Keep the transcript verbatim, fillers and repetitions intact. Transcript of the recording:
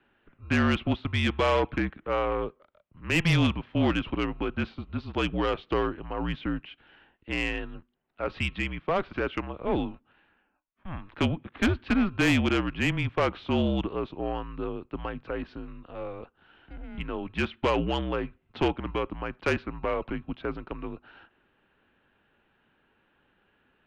there is supposed to be a biopic. Uh, maybe it was before this, whatever. But this is this is like where I start in my research, and I see Jamie Foxx attached. I'm like, oh, hmm. Because to this day, whatever, Jamie Foxx sold us on the the Mike Tyson. Uh, mm-hmm. You know, just by one like talking about the Mike Tyson biopic, which hasn't come to.